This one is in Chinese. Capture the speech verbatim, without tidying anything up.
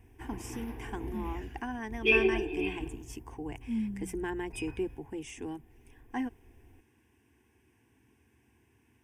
好心疼哦啊！那个妈妈也跟着孩子一起哭哎，嗯、可是妈妈绝对不会说，哎呦。